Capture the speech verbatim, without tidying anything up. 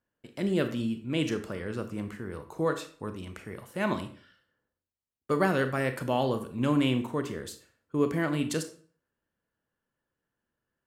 any of the major players of the imperial court or the imperial family, but rather by a cabal of no-name courtiers who apparently just